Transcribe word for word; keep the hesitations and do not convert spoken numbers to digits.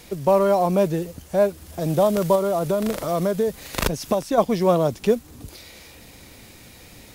Baroya Amedê her endamê Baroya Amedê spasiya xwe ji wan re dikim.